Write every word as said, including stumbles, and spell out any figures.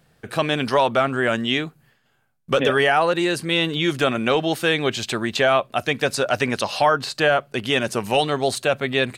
to come in and draw a boundary on you. But yeah. the reality is, man, you've done a noble thing, which is to reach out. I think that's a, I think it's a hard step. Again, it's a vulnerable step again.